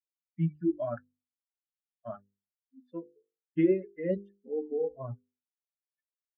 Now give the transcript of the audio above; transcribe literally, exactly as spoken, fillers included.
P Q R R. So K H O O R.